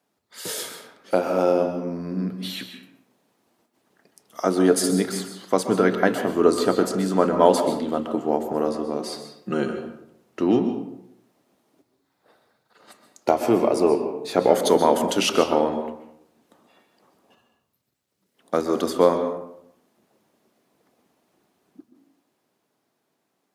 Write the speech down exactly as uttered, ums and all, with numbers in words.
Ähm, ich also jetzt nix, was mir direkt einfallen würde. Also ich habe jetzt nie so meine Maus gegen die Wand geworfen oder sowas. Nö. Du? Dafür, also ich habe oft so mal auf den Tisch gehauen. Also das war